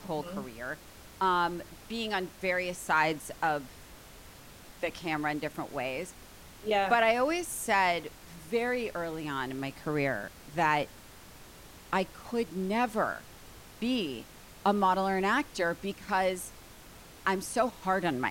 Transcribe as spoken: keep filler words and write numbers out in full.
whole mm-hmm. career. Um, being on various sides of the camera in different ways. Yeah. But I always said very early on in my career that I could never be a model or an actor because I'm so hard on